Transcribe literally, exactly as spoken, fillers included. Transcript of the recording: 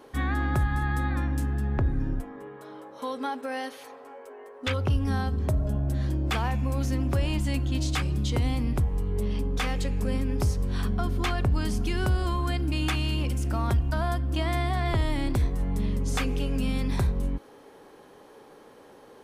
Hold my breath, looking up. Life moves in waves, it keeps changing. Catch a glimpse of what was you and me. It's gone again, sinking in.